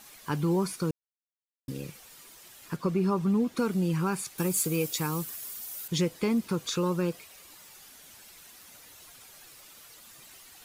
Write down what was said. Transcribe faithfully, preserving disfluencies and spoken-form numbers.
a dôstojne, ako by ho vnútorný hlas presviečal, že tento človek